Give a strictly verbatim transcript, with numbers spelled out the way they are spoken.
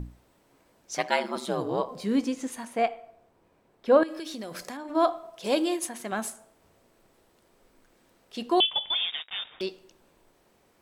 社会保障を充実させ、教育費の負担を軽減させます。気候